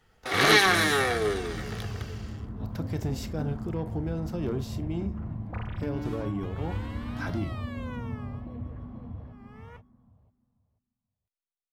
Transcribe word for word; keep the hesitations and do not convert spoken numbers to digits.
어떻게든 시간을 끌어보면서 열심히 헤어드라이어로 다리